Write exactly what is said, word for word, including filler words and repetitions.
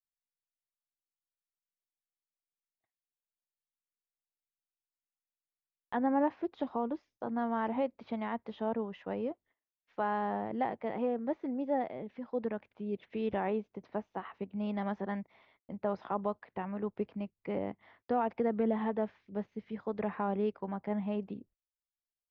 انا ما لفتش خالص، انا ما لحقتش يعني، قعدت شهر وشويه. فلا ك- هي بس الميزه في خضره كتير، في لو عايز تتفسح في جنينه مثلا انت واصحابك تعملوا بيكنيك، آه، تقعد كده بلا هدف بس في خضره حواليك ومكان هادي.